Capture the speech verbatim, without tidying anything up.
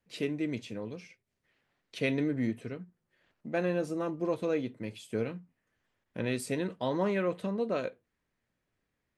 kendim için olur. Kendimi büyütürüm. Ben en azından bu rotada gitmek istiyorum. Hani senin Almanya rotanda da